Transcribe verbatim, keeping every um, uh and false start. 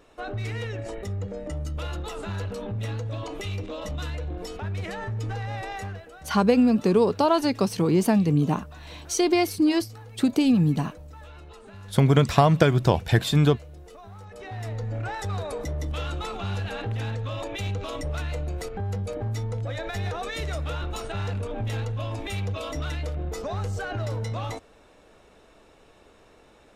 사백 명대로 떨어질 것으로 예상됩니다. 씨비에스 뉴스 조태임입니다. 정부는 다음 달부터 백신 접